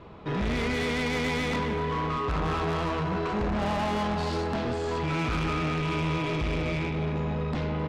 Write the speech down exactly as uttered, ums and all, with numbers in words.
Across the sea.